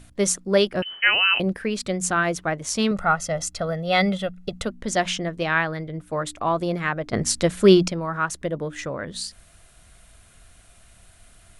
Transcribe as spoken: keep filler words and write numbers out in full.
This lake of increased in size by the same process till in the end it took possession of the island and forced all the inhabitants to flee to more hospitable shores.